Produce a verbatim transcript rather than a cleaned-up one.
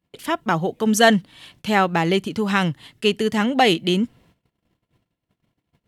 biện pháp bảo hộ công dân. Theo bà Lê Thị Thu Hằng, kể từ tháng bảy đến